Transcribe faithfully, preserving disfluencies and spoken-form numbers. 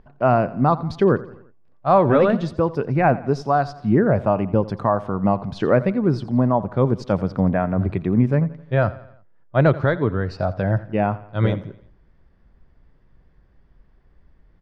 uh, Malcolm Stewart. Oh, really? I think he just built it. Yeah, this last year I thought he built a car for Malcolm Stewart. I think it was when all the COVID stuff was going down. Nobody could do anything. Yeah. I know Craig would race out there. Yeah. I mean... Yeah.